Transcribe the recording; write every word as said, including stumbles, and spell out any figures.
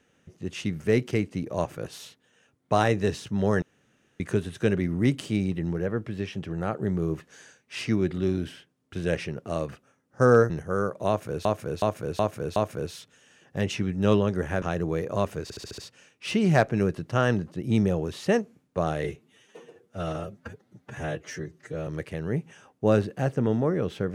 that she vacate the office by this morning, because it's going to be rekeyed in whatever positions were not removed, she would lose possession of her and her office, office, office, office, office, and she would no longer have hideaway offices. She happened to, at the time that the email was sent by uh, Patrick uh, McHenry, was at the memorial service